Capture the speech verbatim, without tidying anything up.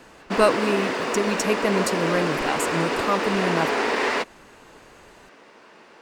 But we did we take them into the ring with us, and we're confident enough